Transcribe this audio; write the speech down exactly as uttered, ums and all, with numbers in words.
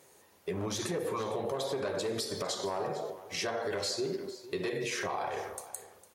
Le musiche furono composte da James Di Pasquale, Jacques Grassi e David Shire.